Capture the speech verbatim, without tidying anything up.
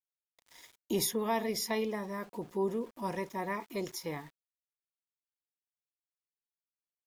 Izugarri zaila da kopuru horretara heltzea.